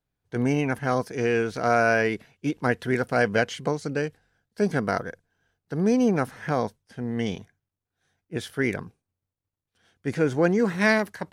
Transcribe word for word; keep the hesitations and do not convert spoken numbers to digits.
The meaning of health is I eat my three to five vegetables a day. Think about it. The meaning of health to me is freedom. Because when you have capacity,